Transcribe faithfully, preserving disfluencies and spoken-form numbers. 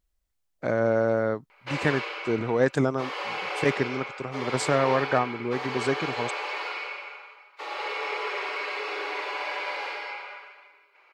آه دي كانت الهوايات اللي انا فاكر ان انا كنت اروح المدرسه وارجع من الواجب اذاكر وخلاص.